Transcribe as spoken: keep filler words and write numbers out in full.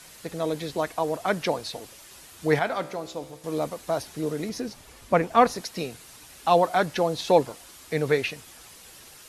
technologies like our adjoint solver. We had adjoint solver for the past few releases, but in R sixteen, our adjoint solver innovation